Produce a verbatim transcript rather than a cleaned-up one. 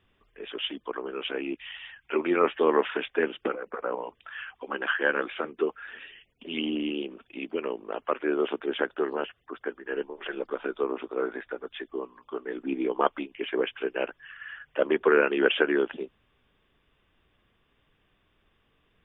Eso sí, por lo menos ahí reunirnos todos los festers para, para homenajear al santo. Y, y bueno, aparte de dos o tres actos más, pues terminaremos en la Plaza de Toros otra vez esta noche con, con el video mapping que se va a estrenar también por el aniversario del cine.